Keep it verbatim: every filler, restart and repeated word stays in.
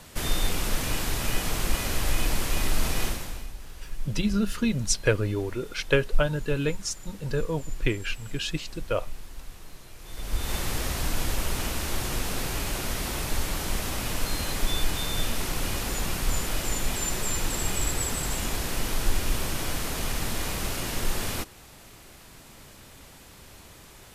Diese Friedensperiode stellt eine der längsten in der europäischen Geschichte dar.